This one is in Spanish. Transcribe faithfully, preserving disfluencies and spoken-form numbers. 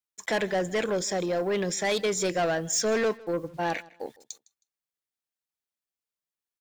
Las cargas de Rosario a Buenos Aires llegaban solo por barco.